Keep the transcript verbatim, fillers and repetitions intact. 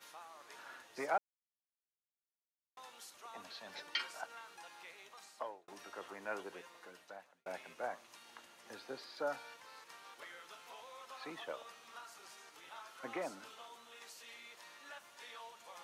The other, in a sense, uh, old, because we know that it goes back and back and back, is this uh, seashell. Again,